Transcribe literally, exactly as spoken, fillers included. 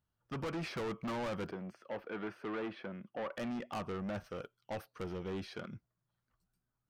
The body showed no evidence of evisceration or any other method of preservation.